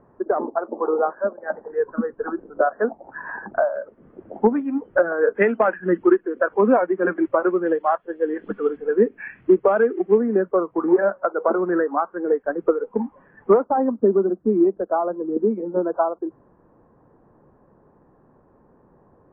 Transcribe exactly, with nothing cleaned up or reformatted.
அனுப்பப்படுவதாக விஞ்ஞானிகள் ஏற்கனவே தெரிவித்திருந்தார்கள். புவியின் செயல்பாடுகளை குறித்து தற்போது அதிக அளவில் பருவநிலை மாற்றங்கள் ஏற்பட்டு வருகிறது. இவ்வாறு புவியில் ஏற்படக்கூடிய அந்த பருவநிலை மாற்றங்களை கணிப்பதற்கும் விவசாயம் செய்வதற்கு ஏற்ற காலங்கள் எது, எந்தெந்த காலத்தில்